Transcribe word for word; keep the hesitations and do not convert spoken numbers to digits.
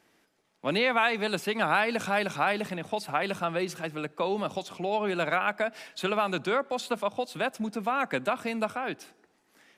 Wanneer wij willen zingen, heilig, heilig, heilig, en in Gods heilige aanwezigheid willen komen en Gods glorie willen raken, zullen we aan de deurposten van Gods wet moeten waken, dag in dag uit.